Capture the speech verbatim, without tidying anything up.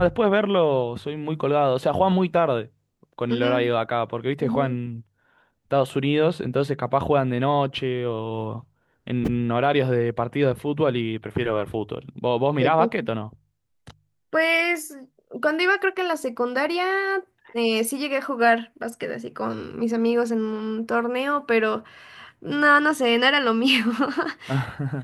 después de verlo soy muy colgado. O sea, juegan muy tarde con el Ujú, horario de acá, porque viste, ujú. juegan Estados Unidos, entonces capaz juegan de noche o en horarios de partidos de fútbol y prefiero ver fútbol. ¿Vos, vos Sí, mirás pues. básquet o no? Pues cuando iba creo que en la secundaria eh, sí llegué a jugar básquet así con mis amigos en un torneo, pero no, no sé, no era lo mío.